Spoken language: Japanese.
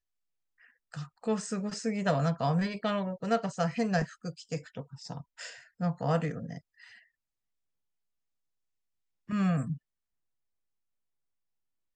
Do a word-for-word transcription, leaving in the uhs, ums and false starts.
学校すごすぎだわ。なんかアメリカの学校、なんかさ、変な服着てくとかさ、なんかあるよね。うん。